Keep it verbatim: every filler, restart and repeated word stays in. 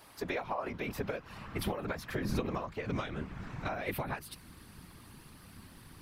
to be a Harley beater, but it's one of the best cruisers on the market at the moment. Uh, if I had to